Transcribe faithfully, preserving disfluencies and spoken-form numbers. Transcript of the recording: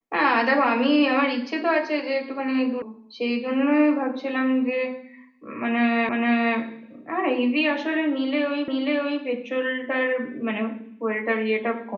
হ্যাঁ দেখো, আমি আমার ইচ্ছে তো আছে যে একটুখানি দূর, সেই জন্যই ভাবছিলাম যে মানে মানে হ্যাঁ ইভি আসলে নিলে ওই পেট্রোলটার মানে ফুয়েলটার ইয়েটা